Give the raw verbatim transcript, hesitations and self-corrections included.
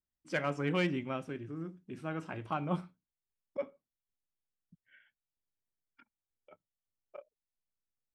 讲了谁会赢嘛，所以你是你是那个裁判哦。